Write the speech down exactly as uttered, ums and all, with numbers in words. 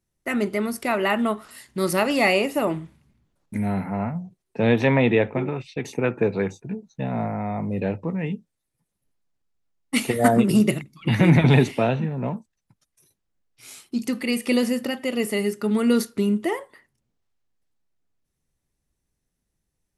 También tenemos que hablar, no, no sabía eso. Ajá. Entonces se me iría con los extraterrestres a mirar por ahí. ¿Qué hay Mira, por en ahí. el espacio, no? ¿Y tú crees que los extraterrestres es como los pintan?